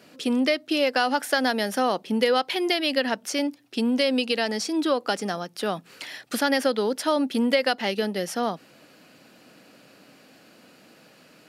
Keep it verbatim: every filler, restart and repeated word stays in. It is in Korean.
빈대 피해가 확산하면서 빈대와 팬데믹을 합친 빈데믹이라는 신조어까지 나왔죠. 부산에서도 처음 빈대가 발견돼서